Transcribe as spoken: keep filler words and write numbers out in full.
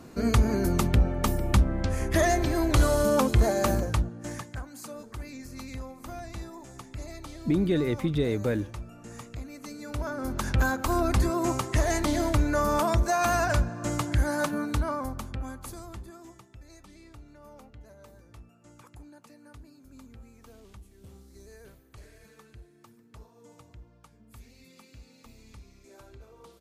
Mm-hmm. And you know that I'm so crazy over you. Bingel A P J Ebal. Anything you want, I could do. And you know that I don't know what to do. Baby, you know that hakuna tena mimi without you. Yeah.